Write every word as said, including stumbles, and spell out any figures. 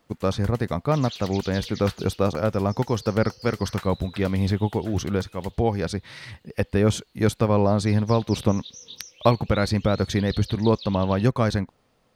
vaikuttaa siihen ratikan kannattavuuteen, ja sitten jos taas ajatellaan koko sitä ver- verkostokaupunkia, mihin se koko uusi yleiskaava pohjasi, että jos, jos tavallaan siihen valtuuston alkuperäisiin päätöksiin ei pysty luottamaan, vaan jokaisen